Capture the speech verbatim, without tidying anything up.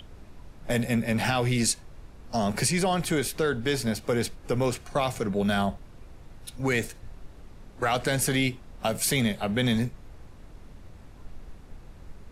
and, and, and how he's, um, because he's on to his third business, but it's the most profitable now with route density. I've seen it. I've been in